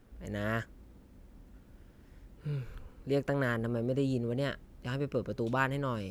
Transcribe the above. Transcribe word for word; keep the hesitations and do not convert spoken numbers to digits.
ไปนะเรียกตั้งนานทำไมไม่ได้ยินวะเนี่ยอยากให้ไปเปิดประตูบ้านให้หน่อย